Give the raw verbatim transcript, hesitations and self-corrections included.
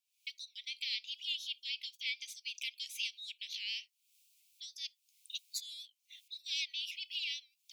แต่กลุ่มบรรยากาศที่พี่คิดไว้กับแฟนจะสวีทกันก็เสียหมดนะคะน้องจะคือเมื่อวานนี้พี่พยายาม